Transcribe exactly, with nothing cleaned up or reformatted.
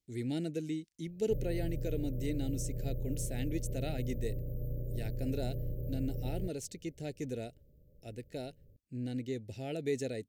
ವಿಮಾನದಲ್ಲಿ ಇಬ್ಬರು ಪ್ರಯಾಣಿಕರ ಮಧ್ಯೆ ನಾನು ಸಿಕ್ಕಾಕೊಂಡ್ ಸ್ಯಾಂಡ್ವಿಚ್ ಥರ ಆಗಿದ್ದೆ ಯಾಕಂದ್ರ ನನ್ನ ಆರ್ಮರೆಸ್ಟ್ ಕಿತ್ಹಾಕಿದ್ರ, ಅದಕ್ಕ ನನ್ಗೆ ಭಾಳ ಬೇಜಾರಾಯ್ತು.